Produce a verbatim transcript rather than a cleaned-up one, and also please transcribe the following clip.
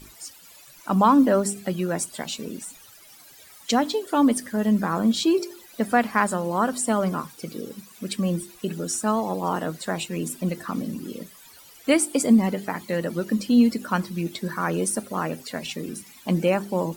among those are U S Treasuries. Judging from its current balance sheet, the Fed has a lot of selling off to do, which means it will sell a lot of Treasuries in the coming year. This is another factor that will continue to contribute to higher supply of Treasuries and therefore